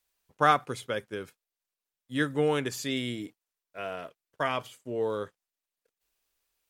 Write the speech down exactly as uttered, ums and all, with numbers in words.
prop perspective, you're going to see uh, props for